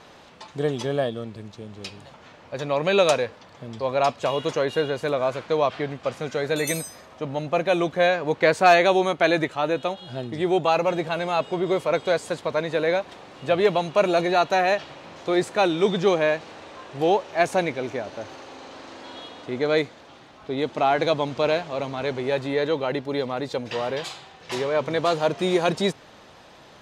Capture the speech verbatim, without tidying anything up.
Grill grill I don't think change होगी। अच्छा normal लगा रहे हैं, तो अगर आप चाहो तो चॉइसेस वैसे लगा सकते हो, वो आपकी अपनी पर्सनल चॉइस है, लेकिन जो बम्पर का लुक है वो कैसा आएगा वो मैं पहले दिखा देता हूँ, क्योंकि वो बार बार दिखाने में आपको भी कोई फ़र्क तो ऐसा सच पता नहीं चलेगा। जब ये बम्पर लग जाता है तो इसका लुक जो है वो ऐसा निकल के आता है। ठीक है भाई, तो ये प्राड का बम्पर है और हमारे भैया जी है जो गाड़ी पूरी हमारी चमकवा रहे हैं। ठीक है भाई, अपने पास हर चीज़ हर चीज़